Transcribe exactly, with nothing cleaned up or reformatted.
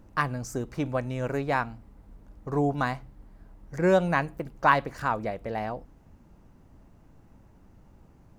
อ่านหนังสือพิมพ์วันนี้หรือยังรู้ไหมเรื่องนั้นเป็นกลายเป็นข่าวใหญ่ไปแล้ว